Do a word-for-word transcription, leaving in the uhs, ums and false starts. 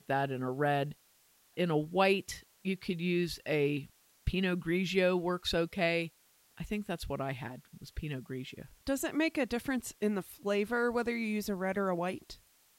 that in a red. In a white, you could use a Pinot Grigio, works okay. I think that's what I had, was Pinot Grigio. Does it make a difference in the flavor whether you use a red or a white?